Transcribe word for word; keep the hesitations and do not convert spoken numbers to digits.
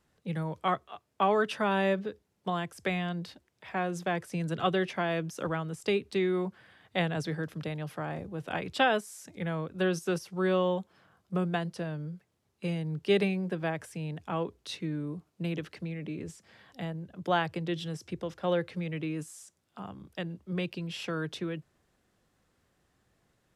You know, our our tribe, Mille Lacs Band, has vaccines, and other tribes around the state do. And as we heard from Daniel Fry with I H S, you know, there's this real momentum in getting the vaccine out to Native communities and Black, Indigenous, people of color communities, um, and making sure to